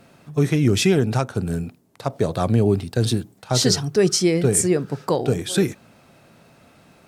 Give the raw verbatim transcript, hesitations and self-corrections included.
OK， 有些人他可能他表达没有问题，但是他市场对接资源不够，对，所以